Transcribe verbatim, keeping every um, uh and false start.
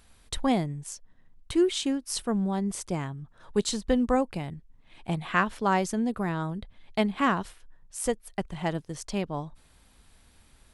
Twins, two shoots from one stem, which has been broken, and half lies in the ground, and half sits at the head of this table.